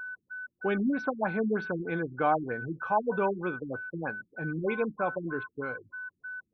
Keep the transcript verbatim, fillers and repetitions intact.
When he saw Henderson in his garden, he called over the fence and made himself understood.